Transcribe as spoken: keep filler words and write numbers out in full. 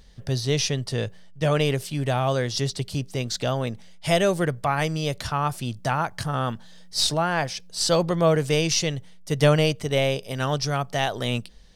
position to donate a few dollars just to keep things going, head over to buymeacoffee.com slash sober motivation to donate today, and I'll drop that link.